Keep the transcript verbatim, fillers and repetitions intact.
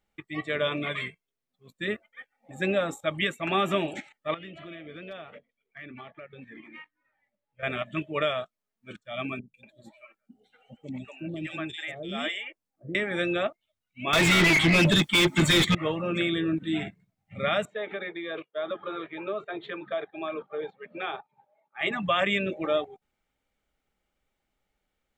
కీర్తించాడా అన్నది చూస్తే నిజంగా సభ్య సమాజం తలదించుకునే విధంగా ఆయన మాట్లాడడం జరిగింది. దాని అర్థం కూడా మీరు చాలామందికి చూస్తారు. ఒక ముఖ్యమంత్రి స్థాయి, అదేవిధంగా మాజీ ముఖ్యమంత్రి కీర్తిశేషులు గౌరవనీయులైనటువంటి రాజశేఖర రెడ్డి గారు పేద ప్రజలకు ఎన్నో సంక్షేమ కార్యక్రమాలు ప్రవేశపెట్టినా ఆయన భార్యను కూడా